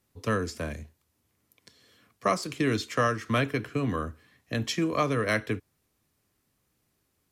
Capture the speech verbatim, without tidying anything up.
Thursday. Prosecutors charged Micah Coomer and two other active